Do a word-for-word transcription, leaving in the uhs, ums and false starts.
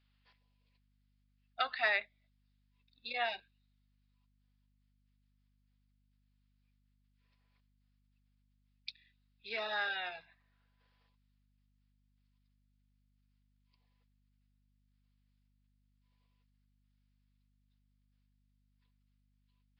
Okay. Yeah. Yeah.